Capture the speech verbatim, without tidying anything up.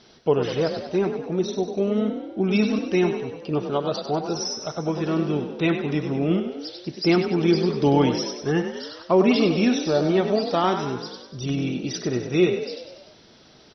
projeto Tempo começou com o livro Tempo, que no final das contas acabou virando Tempo Livro um e Tempo Livro dois, né? A origem disso é a minha vontade de escrever